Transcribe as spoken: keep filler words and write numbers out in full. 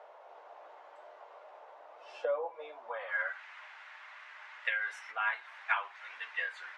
Show me where there is life out in the desert.